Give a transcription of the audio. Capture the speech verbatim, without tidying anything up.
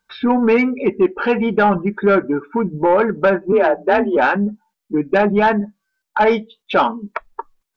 Xu Ming était président du club de football basé à Dalian, le Dalian Haichang.